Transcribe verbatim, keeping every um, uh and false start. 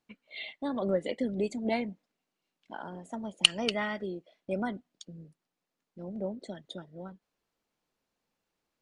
Tức là mọi người sẽ thường đi trong đêm. Ờ, xong rồi sáng ngày ra thì nếu mà ừ, đúng đúng chuẩn chuẩn luôn.